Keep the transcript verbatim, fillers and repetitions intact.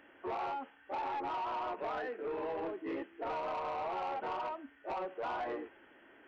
Sana vai suosittaa, vai